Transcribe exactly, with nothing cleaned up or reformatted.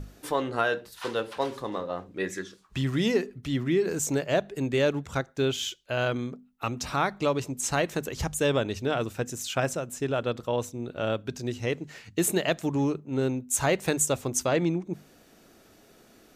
Von halt, von der Frontkamera mäßig. BeReal, BeReal ist eine App, in der du praktisch ähm, am Tag, glaube ich, ein Zeitfenster, ich habe selber nicht, ne, also falls jetzt Scheiße-Erzähler da draußen, äh, bitte nicht haten, ist eine App, wo du ein Zeitfenster von zwei Minuten